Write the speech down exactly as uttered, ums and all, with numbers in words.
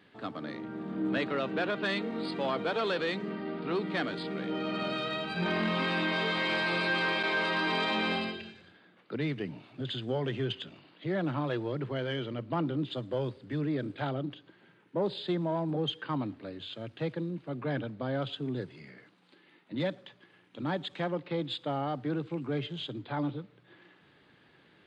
Company, maker of better things for better living through chemistry. Good evening. This is Walter Houston. Here in Hollywood, where there's an abundance of both beauty and talent, both seem almost commonplace, are taken for granted by us who live here. And yet, tonight's cavalcade star, beautiful, gracious, and talented,